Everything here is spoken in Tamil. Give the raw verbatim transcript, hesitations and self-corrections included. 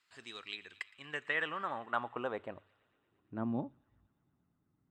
தகுதி ஒரு லீடருக்கு. இந்த தேடலும் நம்ம நமக்குள்ளே வைக்கணும். நம்ம